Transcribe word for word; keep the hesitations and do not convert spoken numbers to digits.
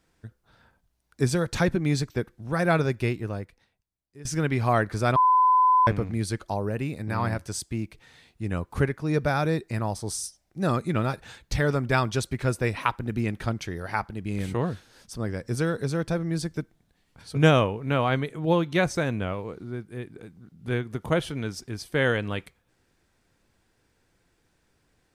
Is there a type of music that right out of the gate you're like, this is going to be hard because I don't type mm. of music already, and now mm. I have to speak, you know, critically about it, and also no, you know, not tear them down just because they happen to be in country or happen to be in sure. something like that. Is there is there a type of music that? So no, no. I mean, well, yes and no. The it, the the question is is fair, and like